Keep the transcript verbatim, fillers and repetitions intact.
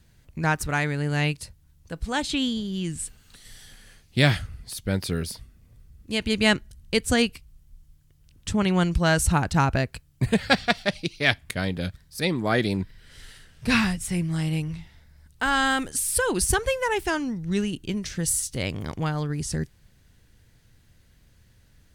That's what I really liked. The plushies. Yeah, Spencer's. Yep, yep, yep. It's like twenty-one plus Hot Topic. Yeah, kinda. Same lighting. God, same lighting. Um, so something that I found really interesting while researching.